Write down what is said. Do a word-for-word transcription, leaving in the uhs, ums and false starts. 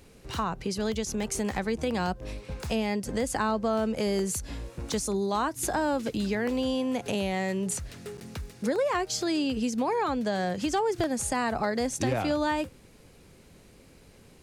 pop. He's really just mixing everything up. And this album is just lots of yearning and really actually he's more on the, he's always been a sad artist, yeah. I feel like.